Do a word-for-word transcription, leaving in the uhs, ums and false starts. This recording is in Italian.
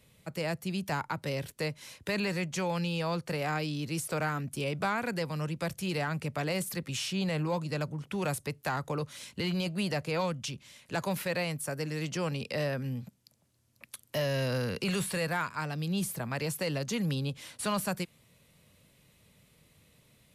attività aperte. Per le regioni, oltre ai ristoranti e ai bar, devono ripartire anche palestre, piscine, luoghi della cultura, spettacolo. Le linee guida che oggi la conferenza delle regioni ehm, eh, illustrerà alla ministra Maria Stella Gelmini sono state